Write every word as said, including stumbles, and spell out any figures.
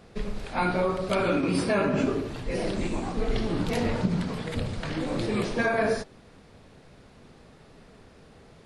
Pardon, mister Mister